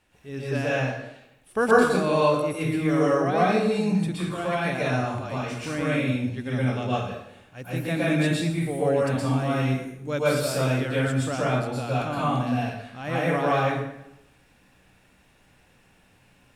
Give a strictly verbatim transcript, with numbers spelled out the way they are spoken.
is that, first of all, if you are arriving to Krakow by train, you're going to love it. I think I mentioned before, it's on my website, darren's travels dot com, that I arrived